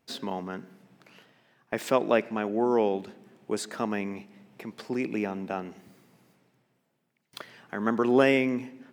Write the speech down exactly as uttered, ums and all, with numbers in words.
this moment, I felt like my world was coming completely undone. I remember laying